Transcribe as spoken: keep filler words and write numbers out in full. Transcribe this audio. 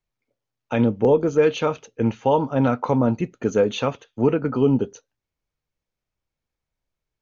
Eine Bohrgesellschaft in Form einer Kommanditgesellschaft wurde gegründet.